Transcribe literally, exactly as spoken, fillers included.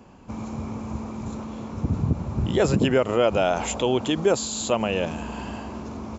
я за тебя рада что у тебя самая